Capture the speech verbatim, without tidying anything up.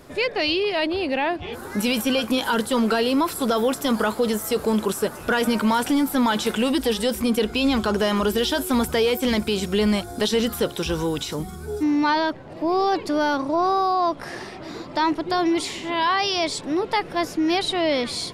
Где-то и они играют. Девятилетний Артем Галимов с удовольствием проходит все конкурсы. Праздник Масленицы мальчик любит и ждет с нетерпением, когда ему разрешат самостоятельно печь блины. Даже рецепт уже выучил. Молоко, творог, там потом мешаешь, ну так смешиваешь.